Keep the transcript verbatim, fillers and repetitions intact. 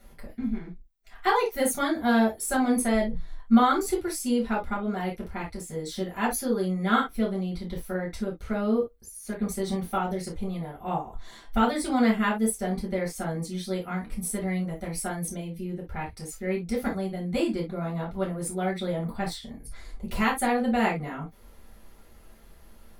Good. Mm-hmm. I liked this one. Uh, someone said, moms who perceive how problematic the practice is should absolutely not feel the need to defer to a pro-circumcision father's opinion at all. Fathers who want to have this done to their sons usually aren't considering that their sons may view the practice very differently than they did growing up when it was largely unquestioned. The cat's out of the bag now.